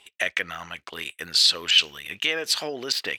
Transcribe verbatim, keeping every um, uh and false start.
economically and socially. Again, it's holistic.